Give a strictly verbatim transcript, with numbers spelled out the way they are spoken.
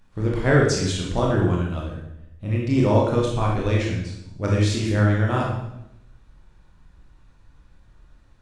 For the pirates used to plunder one another, and indeed all coast populations, whether seafaring or not.